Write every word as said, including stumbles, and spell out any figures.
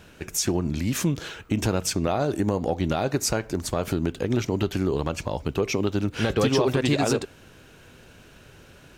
Lektionen liefen, international, immer im Original gezeigt, im Zweifel mit englischen Untertiteln oder manchmal auch mit deutschen Untertiteln. Na, deutsche Untertitel sind